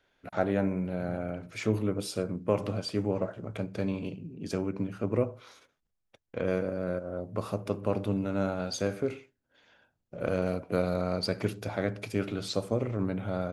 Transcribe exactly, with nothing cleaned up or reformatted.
حاليا آه، في شغل، بس برضه هسيبه وأروح لمكان تاني يزودني خبرة. آه، بخطط برضه إن أنا أسافر. آه، ب- ذاكرت حاجات كتير للسفر، منها